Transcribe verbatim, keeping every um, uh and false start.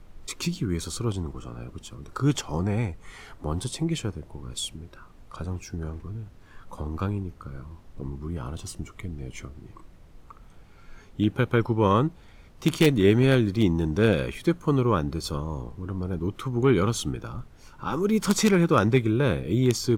지키기 위해서 쓰러지는 거잖아요. 그렇죠? 근데 그 전에 먼저 챙기셔야 될 것 같습니다. 가장 중요한 거는 건강이니까요. 너무 무리 안 하셨으면 좋겠네요, 주영님. 이팔팔구 번 티켓 예매할 일이 있는데 휴대폰으로 안 돼서 오랜만에 노트북을 열었습니다. 아무리 터치를 해도 안 되길래 에이에스